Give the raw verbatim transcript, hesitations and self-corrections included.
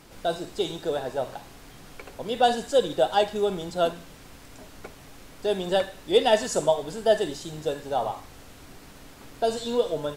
但是建议各位还是要改。我们一般是这里的 I Q N 名称，这个名称原来是什么？我们是在这里新增，知道吧？但是因为我们